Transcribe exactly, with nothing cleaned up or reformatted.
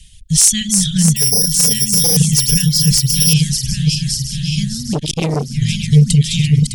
The seven hundred, the seven hundred trousers of his praise, and only carriers and different